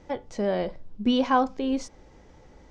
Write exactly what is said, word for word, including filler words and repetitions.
to be healthy.